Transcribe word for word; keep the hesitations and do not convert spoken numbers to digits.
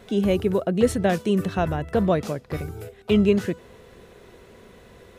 की है कि वो अगले सदारती इंतखाबात का बॉयकॉट करें। Indian cricket